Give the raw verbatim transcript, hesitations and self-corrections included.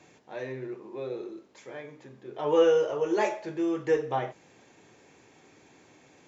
I will trying to do I will I will like to do dirt bike